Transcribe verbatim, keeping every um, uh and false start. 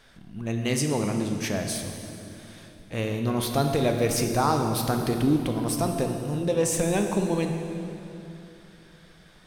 un ennesimo grande successo. E nonostante le avversità, nonostante tutto, nonostante non deve essere neanche un momento